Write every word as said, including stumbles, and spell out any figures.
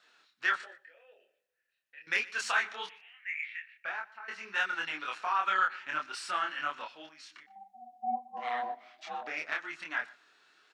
Therefore go and make disciples of all nations, baptizing them in the name of the Father and of the Son and of the Holy Spirit. And to obey everything I've